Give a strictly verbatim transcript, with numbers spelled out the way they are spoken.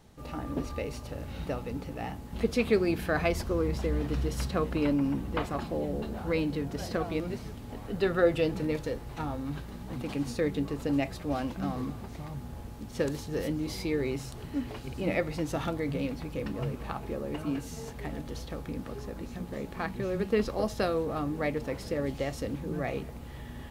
Time and space to delve into that. Particularly for high schoolers, there are the dystopian, there's a whole range of dystopian, Divergent, and there's a, um, I think Insurgent is the next one. Um, so this is a new series. You know, ever since the Hunger Games became really popular, these kind of dystopian books have become very popular. But there's also um, writers like Sarah Dessen who write